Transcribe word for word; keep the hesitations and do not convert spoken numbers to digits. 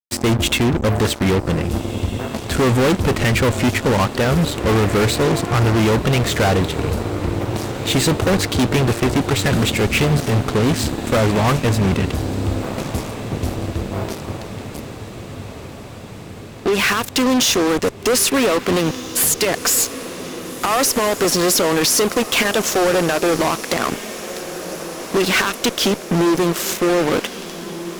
Stage two of this reopening. To avoid potential future lockdowns or reversals on the reopening strategy, she supports keeping the fifty percent restrictions in place for as long as needed. We have to ensure that this reopening sticks. Our small business owners simply can't afford another lockdown. We have to keep moving forward.